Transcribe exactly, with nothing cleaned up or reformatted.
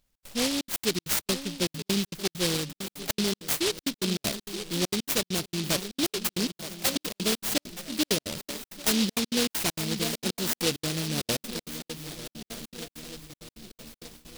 Hey, city spoke of the wonderful bird, and when two people met, one said nothing but "Maybe," and the other said "There," and then they sighed and understood one another.